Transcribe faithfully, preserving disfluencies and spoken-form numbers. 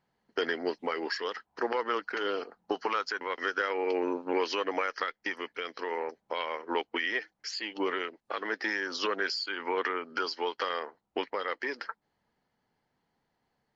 veni mult mai ușor. Probabil că populația va vedea o, o zonă mai atractivă pentru a locui. Sigur, anumite zone se vor dezvolta mult mai rapid.